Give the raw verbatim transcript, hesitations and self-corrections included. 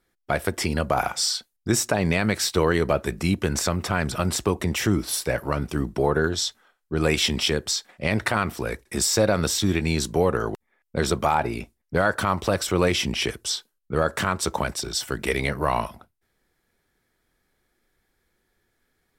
by Fatina Bass. This dynamic story about the deep and sometimes unspoken truths that run through borders, relationships, and conflict is set on the Sudanese border. There's a body, there are complex relationships, there are consequences for getting it wrong.